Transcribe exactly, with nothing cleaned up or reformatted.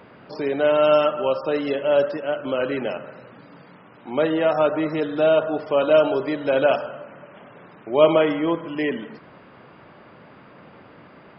أنفسنا وسيئات أعمالنا من يهده الله فلا مضل له ومن يضلل